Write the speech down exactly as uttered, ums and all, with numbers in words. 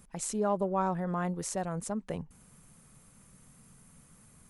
I see all the while her mind was set on something.